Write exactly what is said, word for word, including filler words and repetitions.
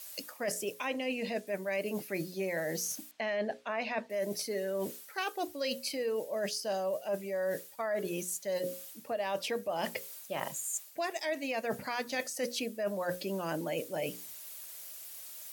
Chrissy, I know you have been writing for years, and I have been to probably two or so of your parties to put out your book. Yes. What are the other projects that you've been working on lately?